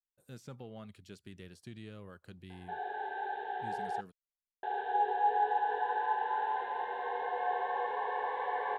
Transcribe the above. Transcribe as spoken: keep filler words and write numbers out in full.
A simple one could just be Data Studio, or it could be using a service.